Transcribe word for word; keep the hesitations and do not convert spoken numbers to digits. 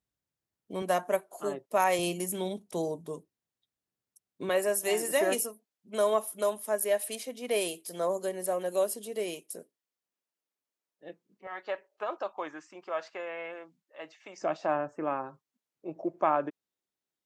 Não dá pra Ai. culpar eles num todo. Mas às É, vezes você é isso, não, a- não fazer a ficha direito, não organizar o negócio direito. é pior que é tanta coisa assim que eu acho que é, é difícil achar, sei lá, um culpado.